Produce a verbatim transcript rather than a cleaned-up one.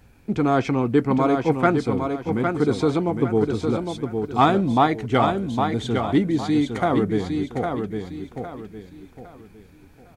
International diplomatic offensive amid criticism of the voters' list. I'm Mike Jarvis, and this is B B C Caribbean Report.